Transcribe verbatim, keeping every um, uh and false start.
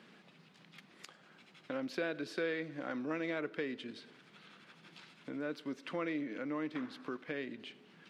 And I'm sad to say I'm running out of pages. And that's with twenty anointings per page.